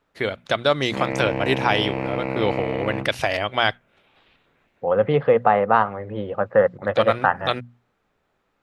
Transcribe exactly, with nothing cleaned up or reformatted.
คือแบบจำได้ว่ามีคอนเสิร์ตมาที่ไทยอยู่แล้วก็คือโอ้โหเป็นกระแสมากโหแล้วพี่เคยไปบ้างไหมพี่คอนเสิร์ตไมเคิลๆตอนนั้นแจ็คสันนะตอน